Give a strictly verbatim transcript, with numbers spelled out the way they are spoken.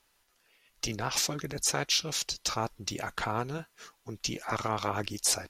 Die Nachfolger der Zeitschrift traten die Akane und die Araragi-Zeitschrift.